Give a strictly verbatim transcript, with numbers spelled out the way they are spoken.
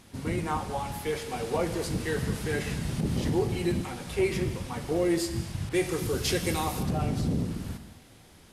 may not want fish. My wife doesn't care for fish. She will eat it on occasion, but my boys, they prefer chicken oftentimes.